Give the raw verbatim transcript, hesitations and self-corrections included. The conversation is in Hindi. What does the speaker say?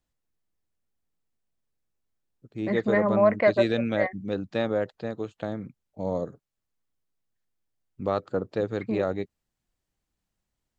तो ठीक है, फिर इसमें हम अपन और क्या कर किसी दिन सकते मैं हैं? मिलते हैं, बैठते हैं कुछ टाइम और बात करते हैं फिर कि ठीक। आगे